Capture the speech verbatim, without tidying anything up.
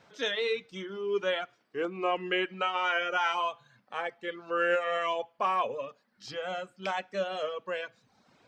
Take you there in the midnight hour. I can real power just like a prayer.